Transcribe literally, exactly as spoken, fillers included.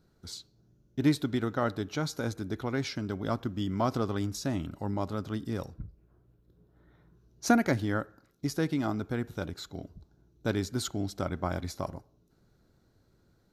it is to be regarded just as the declaration that we ought to be moderately insane or moderately ill. Seneca here is taking on the peripatetic school, that is, the school studied by Aristotle.